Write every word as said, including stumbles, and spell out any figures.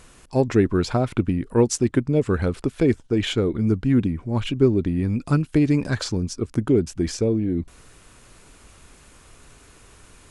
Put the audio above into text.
All drapers have to be, or else they could never have the faith they show in the beauty, washability, and unfading excellence of the goods they sell you.